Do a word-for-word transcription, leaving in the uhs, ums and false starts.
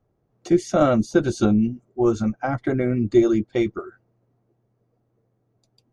"Tucson Citizen" was an afternoon daily paper.